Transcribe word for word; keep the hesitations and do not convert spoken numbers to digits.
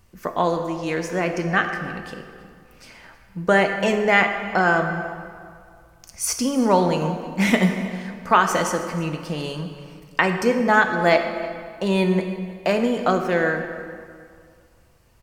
for all of the years that I did not communicate. But in that um, steamrolling process of communicating, I did not let in any other